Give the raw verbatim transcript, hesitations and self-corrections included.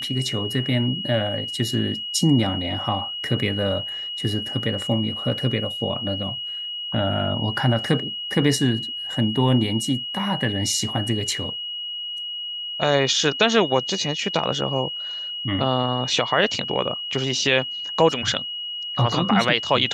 皮克球这边，呃，就是近两年哈，特别的，就是特别的风靡和特别的火那种。呃，我看到特别特别是很多年纪大的人喜欢这个球。哎，是，但是我之前去打的时候，嗯，嗯、小孩儿也挺多的，就是一些高中生，然哦，后他们把高中生。外一套一